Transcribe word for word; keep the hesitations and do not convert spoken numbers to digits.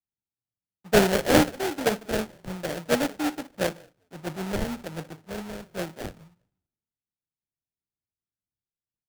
They were also different in their ability to cope with the demands of a deployment program.